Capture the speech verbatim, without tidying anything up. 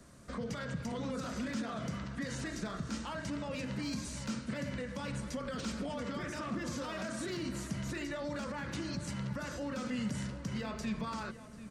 Komet verursacht Lindern. Wir sind dann alte neue Beats, trennen den Weizen von der Spreu. Einer Pisse, einer Seeds, Szene oder Rap Beats, Rap oder Beats. Ihr habt die Wahl.